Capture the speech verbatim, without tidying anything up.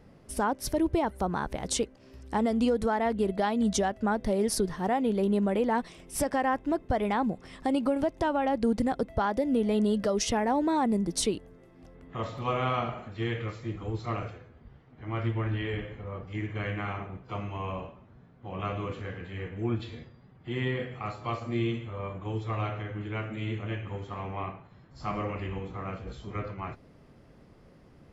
સાત સ્વરૂપે આપવામાં આવ્યા છે. આ નંદીઓ દ્વારા ગીર ગાયની જાતમાં થયેલ સુધારાને લઈને મળેલા સકારાત્મક પરિણામો અને ગુણવત્તાવાળા દૂધના ઉત્પાદનને લઈને ગૌશાળાઓમાં આનંદ છે. ટ્રસ્ટ દ્વારા જે ટ્રસ્ટની ગૌશાળા છે એમાંથી પણ જે ગીર ગાયના ઉત્તમ ઓલાદો છે કે જે મૂળ છે એ આસપાસની ગૌશાળા કે ગુજરાતની અનેક ગૌશાળાઓમાં, સાબરમતી ગૌશાળા છે, સુરતમાં